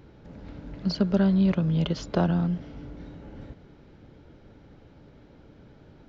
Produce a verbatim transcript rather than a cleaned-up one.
забронируй мне ресторан